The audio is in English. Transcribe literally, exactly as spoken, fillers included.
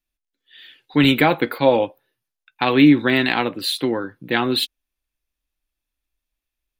When he got the call, Ali ran out of the store, down the street.